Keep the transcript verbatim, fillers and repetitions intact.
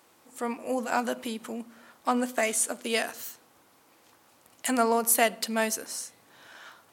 from all the other people on the face of the earth. And the Lord said to Moses,